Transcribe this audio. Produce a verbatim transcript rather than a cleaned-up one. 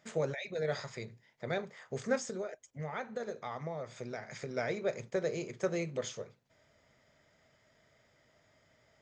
هو اللعيبة دي رايحة فين، تمام؟ وفي نفس الوقت معدل الأعمار في اللع... في اللعيبة ابتدى إيه؟ ابتدى يكبر شوية.